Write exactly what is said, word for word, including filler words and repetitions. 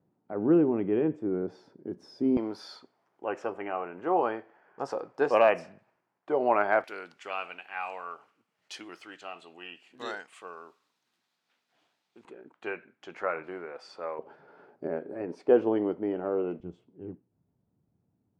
I really want to get into this. It seems like something I would enjoy. That's a distance. But I don't want to have to drive an hour two or three times a week right. for to to try to do this. So, and, and scheduling with me and her, that just